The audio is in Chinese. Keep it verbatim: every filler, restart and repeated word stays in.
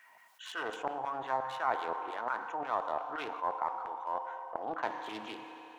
是松荒江下游沿岸重要的瑞河港口和农垦基地。